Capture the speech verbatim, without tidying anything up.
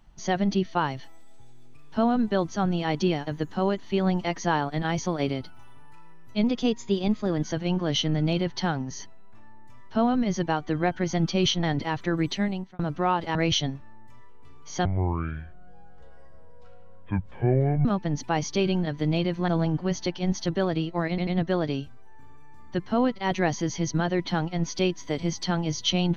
seventy-five. Poem builds on the idea of the poet feeling exile and isolated. Indicates the influence of English in the native tongues. Poem is about the representation and after returning from abroad oration. Summary. The poem opens by stating of the native linguistic instability or inability. The poet addresses his mother tongue and states that his tongue is chained